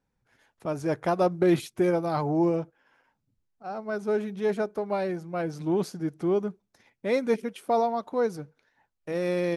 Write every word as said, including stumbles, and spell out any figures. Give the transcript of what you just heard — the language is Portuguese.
Fazia cada besteira na rua. Ah, mas hoje em dia já tô mais, mais lúcido e tudo. Hein, deixa eu te falar uma coisa.